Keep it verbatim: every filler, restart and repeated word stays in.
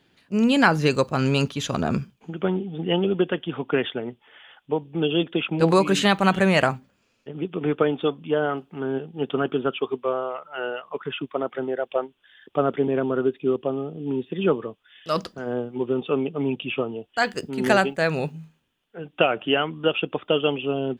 Nie nazwie go pan miękkiszonem. Ja nie lubię takich określeń, bo jeżeli ktoś mówi... To były określenia pana premiera. Wie, wie pani co, ja mnie to najpierw zaczął chyba, e, określił pana premiera, pan, pana premiera Morawieckiego, pan minister Ziobro, no to... e, mówiąc o, o miękkiszonie. Tak, kilka lat Więc, temu. E, tak, ja zawsze powtarzam, że